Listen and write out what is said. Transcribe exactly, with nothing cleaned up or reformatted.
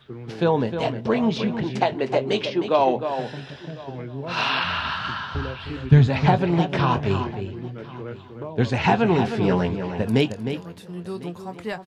fulfillment, that brings you contentment, that makes you go, there's a heavenly copy. There's a heavenly feeling that makes